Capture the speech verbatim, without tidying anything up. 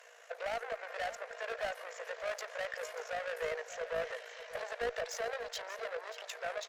Glavna od gradskog trga koji se također prekrasno zove Venac slobode. Elizabeta Arsenović i Mirjana Mikić u današnjem